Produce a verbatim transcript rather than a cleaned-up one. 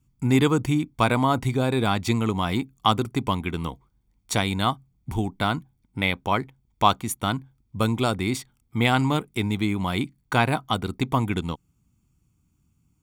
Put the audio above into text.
നിരവധി പരമാധികാര രാജ്യങ്ങളുമായി അതിർത്തി പങ്കിടുന്നു, ചൈന, ഭൂട്ടാൻ, നേപ്പാൾ, പാകിസ്ഥാൻ, ബംഗ്ലാദേശ്, മ്യാൻമർ എന്നിവയുമായി കര അതിർത്തി പങ്കിടുന്നു.